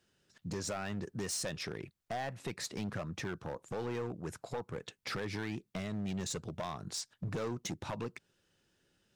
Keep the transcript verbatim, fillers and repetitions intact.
designed this century. Add fixed income to your portfolio with corporate, treasury, and municipal bonds. Go to public